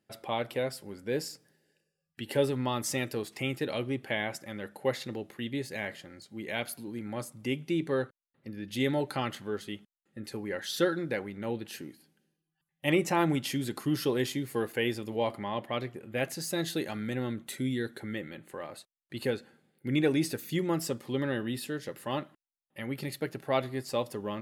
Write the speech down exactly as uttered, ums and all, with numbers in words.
podcast was this: because of Monsanto's tainted, ugly past and their questionable previous actions, we absolutely must dig deeper into the G M O controversy until we are certain that we know the truth. Anytime we choose a crucial issue for a phase of the Walk a Mile project, that's essentially a minimum two-year commitment for us, because we need at least a few months of preliminary research up front, and we can expect the project itself to run